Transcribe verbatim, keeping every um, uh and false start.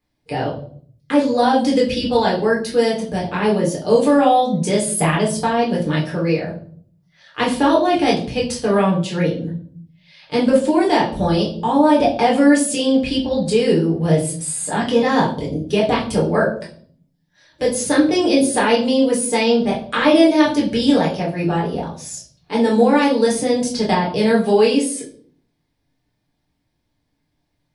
Go. I loved the people I worked with, but I was overall dissatisfied with my career. I felt like I'd picked the wrong dream. And before that point, all I'd ever seen people do was suck it up and get back to work. But something inside me was saying that I didn't have to be like everybody else. And the more I listened to that inner voice,